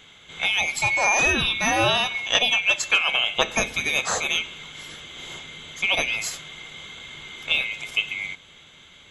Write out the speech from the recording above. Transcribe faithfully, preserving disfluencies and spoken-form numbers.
Let's go. What the fuck is that?